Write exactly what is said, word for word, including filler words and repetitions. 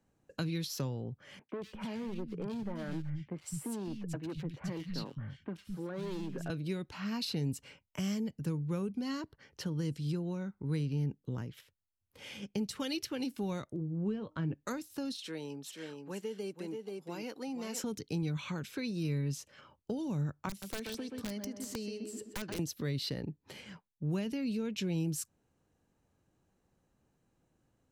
of your soul. They carry within them the seeds of your potential, the flames of your passions, and the roadmap to live your radiant life. In twenty twenty-four, we'll unearth those dreams, dreams whether they've been whether they've quietly been nestled quiet. in your heart for years or are freshly planted, planted seeds of inspiration. Whether your dreams